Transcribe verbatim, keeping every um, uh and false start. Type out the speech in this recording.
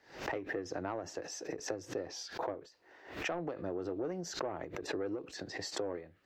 paper's analysis. It says this, quote, "John Whitmer was a willing scribe but a reluctant historian.